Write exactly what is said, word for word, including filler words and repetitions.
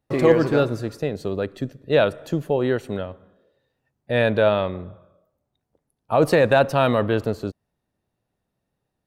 October twenty sixteen, so like two, yeah, it was two full years from now. And um, I would say at that time our business was